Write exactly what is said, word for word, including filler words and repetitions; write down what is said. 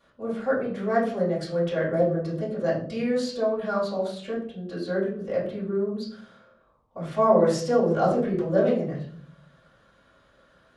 It would have hurt me dreadfully next winter at Redmond to think of that dear stone house all stripped and deserted with empty rooms, or far worse still, with other people living in it.